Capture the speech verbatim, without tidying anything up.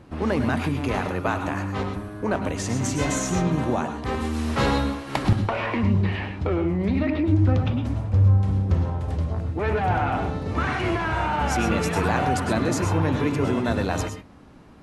Una imagen que arrebata, una presencia sin igual. Uh, mira quién está aquí. ¡Buena máquina! Cine Estelar resplandece con el brillo de una de las